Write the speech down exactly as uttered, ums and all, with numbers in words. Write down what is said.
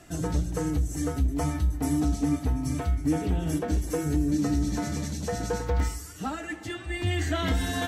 هر کی میخواد